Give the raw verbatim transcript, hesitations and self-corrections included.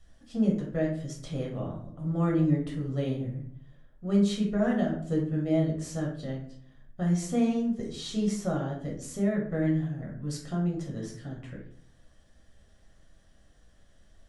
Looking at the breakfast table a morning or two later, when she brought up the dramatic subject by saying that she saw that Sarah Bernhardt was coming to this country.